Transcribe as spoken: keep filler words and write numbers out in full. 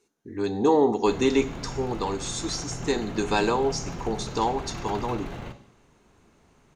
Le nombre d'électrons dans le sous-système de valence est constante pendant les